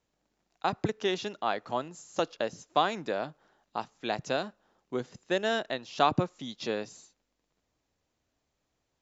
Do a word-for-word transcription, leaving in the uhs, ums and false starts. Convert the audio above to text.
Application icons such as Finder are flatter with thinner and sharper features.